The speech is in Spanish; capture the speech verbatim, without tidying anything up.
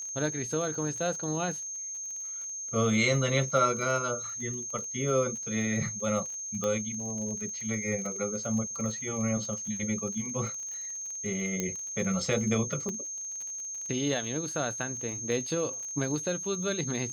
Hola Cristóbal, ¿cómo estás? ¿Cómo vas? Todo bien, Daniel estaba acá viendo un partido entre, bueno, dos equipos de Chile que no creo que sean muy conocidos, Unión San Felipe y Coquimbo. Eh, pero no sé, ¿a ti te gusta el fútbol? Sí, a mí me gusta bastante. De hecho, me gusta el fútbol y me